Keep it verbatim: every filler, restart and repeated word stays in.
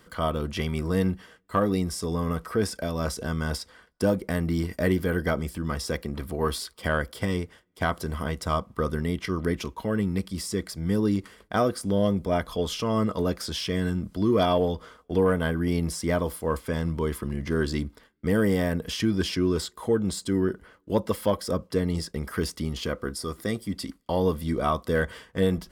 Mercado, Jamie Lynn, Carlene Salona, Chris L S M S, Doug Endy, Eddie Vedder got me through my second divorce, Kara K, Captain Hightop, Brother Nature, Rachel Corning, Nikki Six, Millie, Alex Long, Black Hole Sean, Alexis Shannon, Blue Owl, Lauren Irene, Seattle four Fanboy from New Jersey, Marianne, Shoe the Shoeless, Corden Stewart, What the Fuck's Up Denny's, and Christine Shepard. So thank you to all of you out there. And